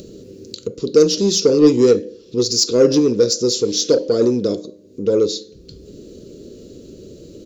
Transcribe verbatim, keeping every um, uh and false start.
A potentially stronger yuan was discouraging investors from stockpiling dollars.